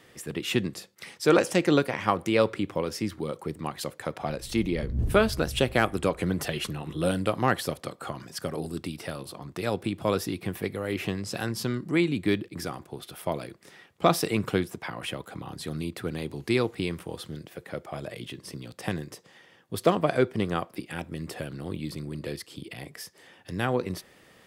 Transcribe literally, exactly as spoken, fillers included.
is that it shouldn't. So let's take a look at how D L P policies work with Microsoft Copilot Studio. First, let's check out the documentation on learn dot microsoft dot com. It's got all the details on D L P policy configurations and some really good examples to follow. Plus, it includes the PowerShell commands you'll need to enable D L P enforcement for Copilot agents in your tenant. We'll start by opening up the admin terminal using Windows key X, and now we'll install